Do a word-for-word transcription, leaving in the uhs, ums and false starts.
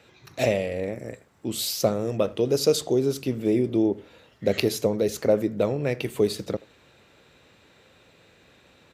É, o samba, todas essas coisas que veio do, da questão da escravidão, né, que foi se